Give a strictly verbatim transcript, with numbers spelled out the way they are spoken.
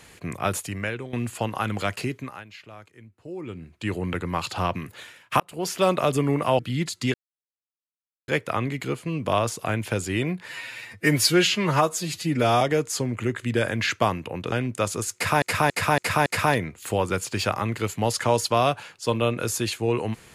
als die Meldungen von einem Raketeneinschlag in Polen die Runde gemacht haben. Hat Russland also nun auch direkt angegriffen? War es ein Versehen? Inzwischen hat sich die Lage zum Glück wieder entspannt und dass es kein, kein, kein, kein vorsätzlicher Angriff Moskaus war, sondern es sich wohl um